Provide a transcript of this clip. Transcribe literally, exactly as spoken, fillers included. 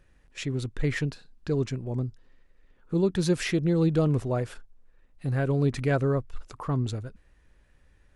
She was a patient, diligent woman, who looked as if she had nearly done with life, and had only to gather up the crumbs of it.